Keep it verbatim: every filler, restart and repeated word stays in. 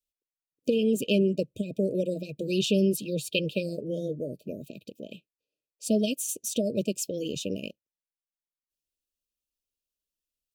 things in the proper order of operations, your skincare will work more effectively. So let's start with exfoliation night.